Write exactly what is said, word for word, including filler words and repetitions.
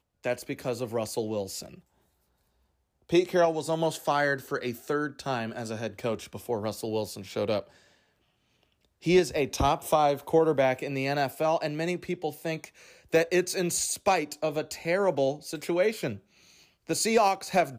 That's because of Russell Wilson. Pete Carroll was almost fired for a third time as a head coach before Russell Wilson showed up. He is a top five quarterback in the N F L, and many people think that it's in spite of a terrible situation. The Seahawks have